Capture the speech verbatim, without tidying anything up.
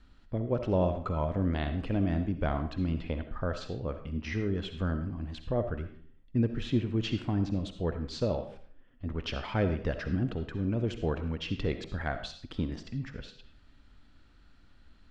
By what law of God or man can a man be bound to maintain a parcel of injurious vermin on his property, in the pursuit of which he finds no sport himself, and which are highly detrimental to another sport in which he takes perhaps the keenest interest?